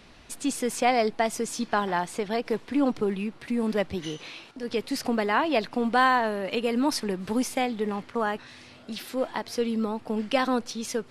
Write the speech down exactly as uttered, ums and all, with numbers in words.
justice sociale, elle passe aussi par là. C'est vrai que plus on pollue, plus on doit payer. Donc il y a tout ce combat-là. Il y a le combat euh, également sur le Bruxelles de l'emploi. Il faut absolument qu'on garantisse